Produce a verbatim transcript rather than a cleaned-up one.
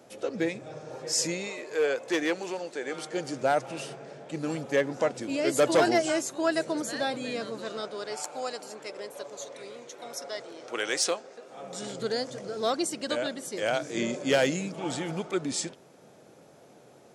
Também se eh, teremos ou não teremos candidatos que não integram o partido. E a, escolha, e a escolha como se daria, governador? A escolha dos integrantes da Constituinte, como se daria? Por eleição. Durante, logo em seguida ao é, plebiscito. É, e, e aí, inclusive, no plebiscito,